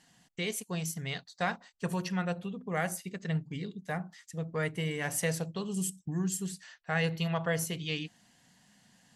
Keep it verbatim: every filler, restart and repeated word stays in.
ter esse conhecimento, tá? Que eu vou te mandar tudo por WhatsApp, fica tranquilo, tá? Você vai, vai ter acesso a todos os cursos, tá? Eu tenho uma parceria aí